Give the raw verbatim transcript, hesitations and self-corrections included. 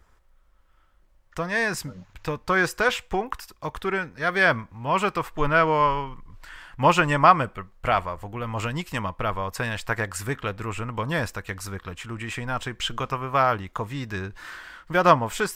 To nie jest, to, to jest też punkt, o którym, ja wiem, może to wpłynęło, może nie mamy prawa, w ogóle może nikt nie ma prawa oceniać tak jak zwykle drużyn, bo nie jest tak jak zwykle, ci ludzie się inaczej przygotowywali, covidy, wiadomo, wszyscy,